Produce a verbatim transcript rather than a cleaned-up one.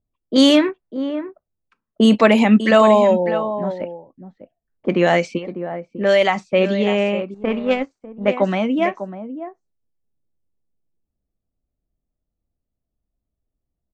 Y, y, y por ejemplo, y por ejemplo no sé, no sé. ¿Qué te iba a decir? ¿Qué te iba a decir? Lo de las serie, de la serie, series, series de comedia. De comedia.